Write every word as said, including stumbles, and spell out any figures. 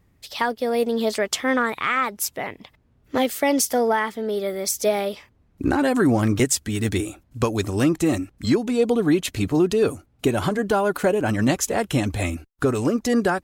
calculating his return on ad spend. My friends still laugh at me to this day. Not everyone gets B two B, but with LinkedIn, you'll be able to reach people who do. Get a one hundred dollars credit on your next ad campaign. Go to linkedin dot